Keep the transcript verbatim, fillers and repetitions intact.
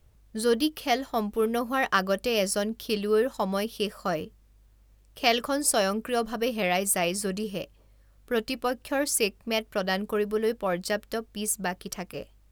যদি খেল সম্পূৰ্ণ হোৱাৰ আগতে এজন খেলুৱৈৰ সময় শেষ হয়, খেলখন স্বয়ংক্ৰিয়ভাৱে হেৰাই যায় যদিহে প্ৰতিপক্ষৰ চেকমেট প্ৰদান কৰিবলৈ পৰ্যাপ্ত পিচ বাকী থাকে।